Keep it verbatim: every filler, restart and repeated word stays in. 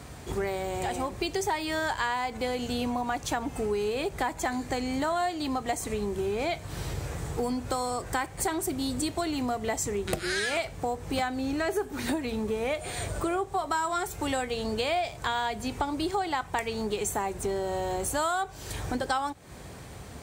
Brand. Kat Shopee tu saya ada lima macam kuih. Kacang telur lima belas ringgit. Untuk kacang sebiji pun lima belas ringgit. Popiah Milo sepuluh ringgit. Kerupuk bawang sepuluh ringgit. uh, Jipang bihun lapan ringgit saja. So untuk kawan